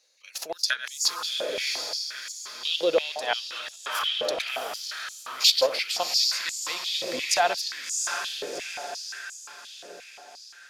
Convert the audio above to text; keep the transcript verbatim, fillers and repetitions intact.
But Forte basically whittled it all down to kind of restructure something so they make beats out of it.